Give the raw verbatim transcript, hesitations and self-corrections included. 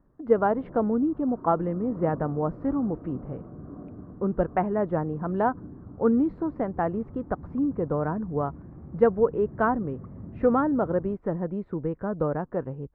جوارش کمونی کے مقابلے میں زیادہ مؤثر و مفید ہے۔ ان پر پہلا جانی حملہ انیس سو سینتالیس کی تقسیم کے دوران ہوا جب وہ ایک کار میں شمال مغربی سرحدی صوبے کا دورہ کر رہے تھے۔